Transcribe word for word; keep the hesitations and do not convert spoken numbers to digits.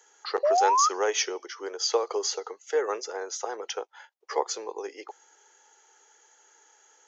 which represents the ratio between a circle's circumference and its diameter, approximately equal.